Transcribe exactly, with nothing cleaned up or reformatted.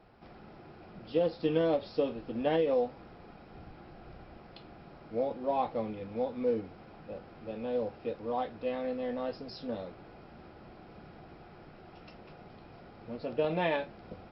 just enough so that the nail won't rock on you and won't move. That, that nail will fit right down in there nice and snug. Once I've done that,